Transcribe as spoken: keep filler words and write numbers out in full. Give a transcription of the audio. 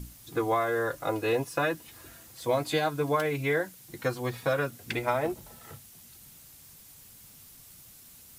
the wire on the inside. So once you have the wire here, because we fed it behind,